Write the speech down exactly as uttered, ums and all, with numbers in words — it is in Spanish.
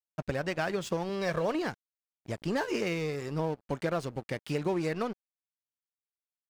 las peleas de gallos son erróneas. Y aquí nadie, no, ¿por qué razón? Porque aquí el gobierno